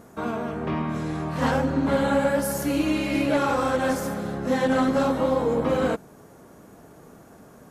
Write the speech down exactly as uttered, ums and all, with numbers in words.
Have mercy on us and on the whole world.